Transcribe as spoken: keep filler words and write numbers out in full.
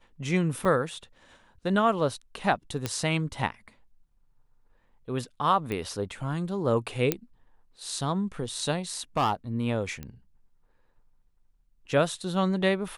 June first, the Nautilus kept to the same tack. It was obviously trying to locate some precise spot in the ocean. Just as on the day before,